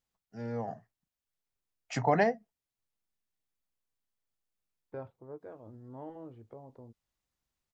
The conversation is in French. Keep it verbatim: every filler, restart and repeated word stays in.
Euh, Tu connais? Dark Vader? Non, j'ai pas entendu.